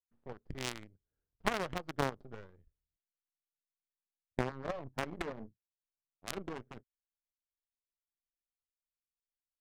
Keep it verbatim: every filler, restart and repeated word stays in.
fourteen. Tyler, how's it going today? Doing well. How you doing? I'm doing